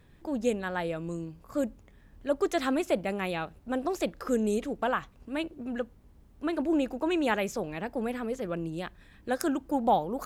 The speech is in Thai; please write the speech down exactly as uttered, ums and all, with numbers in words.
กูเย็นอะไรอ่ะมึงคือแล้วกูจะทำให้เสร็จยังไงอ่ะมันต้องเสร็จคืนนี้ถูกปะล่ะไม่ไม่กับพรุ่งนี้กูก็ไม่มีอะไรส่งไงถ้ากูไม่ทำให้เสร็จวันนี้อ่ะแล้วคือลูกกูบอกลูก